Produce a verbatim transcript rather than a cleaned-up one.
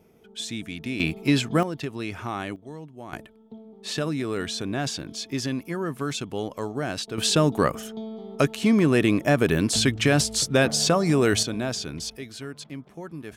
C V D is relatively high worldwide. Cellular senescence is an irreversible arrest of cell growth. Accumulating evidence suggests that cellular senescence exerts important effects